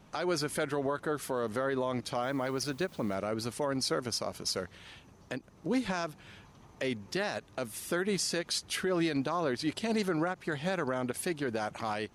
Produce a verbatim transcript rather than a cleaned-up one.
I was a federal worker for a very long time. I was a diplomat. I was a foreign service officer. And we have a debt of thirty-six trillion dollars. You can't even wrap your head around a figure that high.